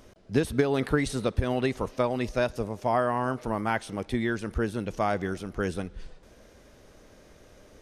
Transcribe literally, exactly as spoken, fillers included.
This bill increases the penalty for felony theft of a firearm from a maximum of two years in prison to five years in prison.